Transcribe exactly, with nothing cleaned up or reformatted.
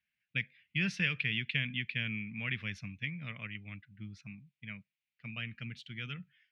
Like you just say, okay, you can you can modify something, or, or you want to do some, you know, combine commits together.